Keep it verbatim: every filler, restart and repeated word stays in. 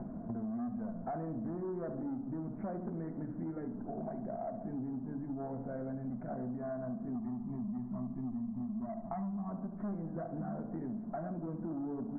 the region. And invariably, they would try to make me feel like, oh my God, Saint Vincent is the worst island in the Caribbean, and Saint Vincent is this, and Saint Vincent is that. I'm going to change that narrative, and I'm going to work